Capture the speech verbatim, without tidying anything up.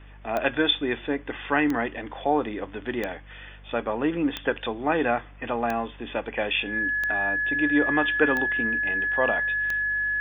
uh, adversely affect the frame rate and quality of the video. So by leaving this step till later, it allows this application uh, to give you a much better looking end product.